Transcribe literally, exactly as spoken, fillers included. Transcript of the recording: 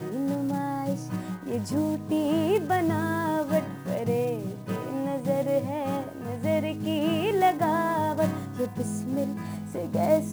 नुमाइश ये झूठी बनावट करे नजर है, नजर की लगावट ये बिस्मिल से गैस